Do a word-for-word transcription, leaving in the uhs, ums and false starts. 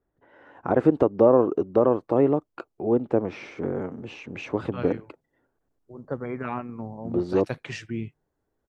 عارف انت الضرر الضرر طايلك، وانت مش مش مش واخد ايوه، بالك. وانت بعيد عنه او ما بالظبط. بتحتكش بيه.